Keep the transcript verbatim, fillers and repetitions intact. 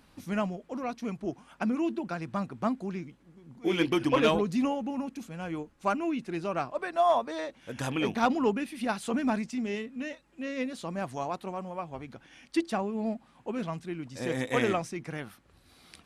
fena mo o do la tuempo amero do gale bank bank ole o le gbedo mo na o dino bo no tu fena yo fa no i trésor o be no be gamulo gamulo be fifi a sommet maritime ne ne ne sommet avoir wa trova no wa wa bega chicha o be rentrer le dix-sept o le lancer grève